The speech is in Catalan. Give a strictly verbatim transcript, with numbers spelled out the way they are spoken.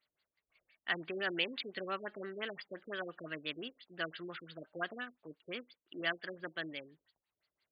Antigament s'hi trobava també l'estàtua del cavallerís, dels Mossos de Quadra, cotxers i altres dependents.